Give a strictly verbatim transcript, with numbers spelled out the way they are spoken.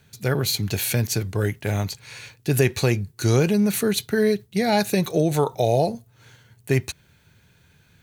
There were some defensive breakdowns. Did they play good in the first period? Yeah, I think overall they